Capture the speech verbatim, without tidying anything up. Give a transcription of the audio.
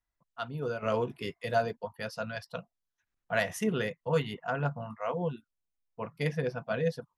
amigo de Raúl que era de confianza nuestra para decirle, oye, habla con Raúl, ¿por qué se desaparece?